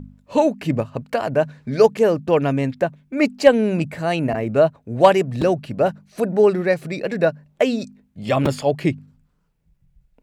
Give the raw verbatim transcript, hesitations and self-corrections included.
ꯍꯧꯈꯤꯕ ꯍꯞꯇꯥꯗ ꯂꯣꯀꯦꯜ ꯇꯣꯔꯅꯥꯃꯦꯟꯠꯇ ꯃꯤꯆꯪ-ꯃꯤꯈꯥꯏ ꯅꯥꯏꯕ ꯋꯥꯔꯦꯞ ꯂꯧꯈꯤꯕ ꯐꯨꯠꯕꯣꯜ ꯔꯦꯐ꯭ꯔꯤ ꯑꯗꯨꯗ ꯑꯩ ꯌꯥꯝꯅ ꯁꯥꯎꯈꯤ ꯫